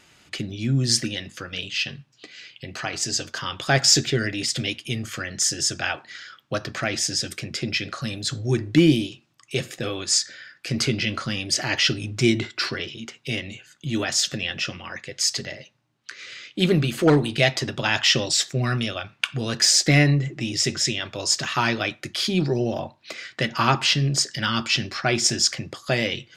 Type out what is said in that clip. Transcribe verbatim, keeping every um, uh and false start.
can use the information in prices of complex securities to make inferences about what the prices of contingent claims would be if those contingent claims actually did trade in U S financial markets today. Even before we get to the Black-Scholes formula, we'll extend these examples to highlight the key role that options and option prices can play